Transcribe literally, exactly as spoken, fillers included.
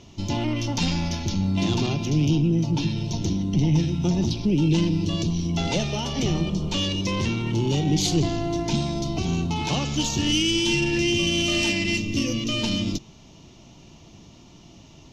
Am I dreaming? Am I dreaming? If I am, let me see. Cause to see